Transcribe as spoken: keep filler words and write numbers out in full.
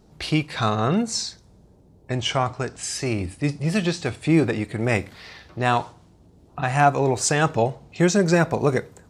pecans, and chocolate seeds. These, these are just a few that you can make. Now, I have a little sample. Here's an example. Look at,